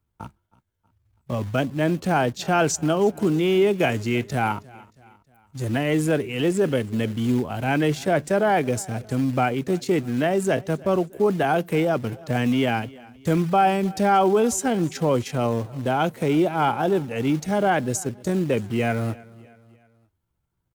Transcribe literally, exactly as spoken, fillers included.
Babban ɗanta Charles na uku ne ya gaje ta. Jana'izar Elizabeth na biyu a ranar sha tara ga Satumba ita ce jana'iza ta farko da aka yi a Birtaniya tun bayan ta Winston Churchill da aka yi a alif ɗari tara da sittin da biyar.